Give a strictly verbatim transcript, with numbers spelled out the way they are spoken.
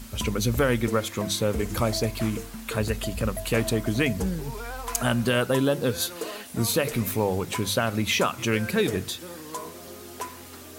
restaurant. It's a very good restaurant serving kaiseki, kaiseki kind of Kyoto cuisine. Mm. And uh, they lent us the second floor, which was sadly shut during COVID.